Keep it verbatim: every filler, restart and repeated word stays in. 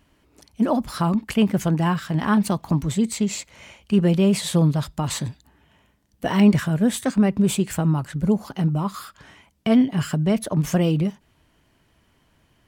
In opgang klinken vandaag een aantal composities die bij deze zondag passen. We eindigen rustig met muziek van Max Bruch en Bach en een gebed om vrede